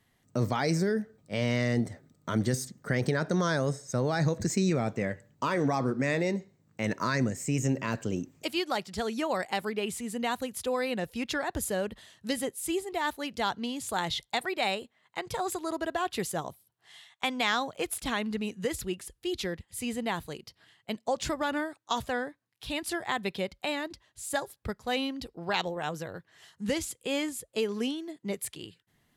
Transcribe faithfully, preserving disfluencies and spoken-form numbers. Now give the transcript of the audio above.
a visor, and I'm just cranking out the miles, so I hope to see you out there. I'm Robert Mannon, and I'm a seasoned athlete. If you'd like to tell your everyday seasoned athlete story in a future episode, visit seasonedathlete.me slash everyday and tell us a little bit about yourself. And now it's time to meet this week's featured seasoned athlete, an ultra runner, author, cancer advocate, and self-proclaimed rabble-rouser. This is Aileen Nitsky.